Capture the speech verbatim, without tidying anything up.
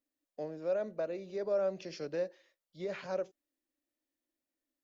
امیدوارم برای یه بارم که شده یه حرف